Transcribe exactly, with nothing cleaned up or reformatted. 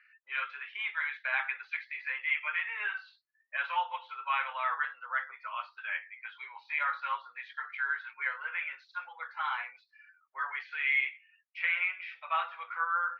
you know, to the Hebrews back in the sixties A D, but it is, as all books of the Bible are, written directly to us today, because we will see ourselves in these scriptures, and we are living in similar times where we see change about to occur